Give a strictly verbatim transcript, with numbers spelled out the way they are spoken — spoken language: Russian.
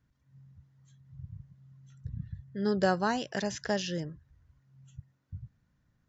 ну давай расскажи